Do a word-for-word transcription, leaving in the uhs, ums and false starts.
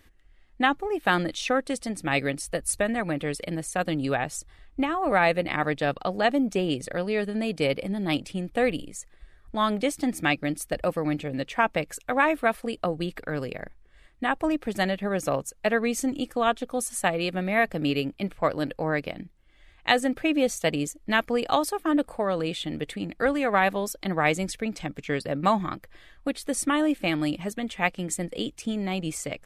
Napoli found that short-distance migrants that spend their winters in the southern U S now arrive an average of eleven days earlier than they did in the nineteen thirties. Long-distance migrants that overwinter in the tropics arrive roughly a week earlier. Napoli presented her results at a recent Ecological Society of America meeting in Portland, Oregon. As in previous studies, Napoli also found a correlation between early arrivals and rising spring temperatures at Mohonk, which the Smiley family has been tracking since eighteen ninety-six.